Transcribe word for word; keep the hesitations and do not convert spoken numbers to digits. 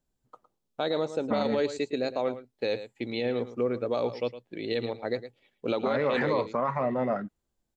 حاجة مثلا بقى فاي تمام. سيتي اللي هي اتعملت في ميامي وفلوريدا بقى وشط ميامي والحاجات، والأجواء ايوه الحلوة حلوه دي. بصراحه. لا لا،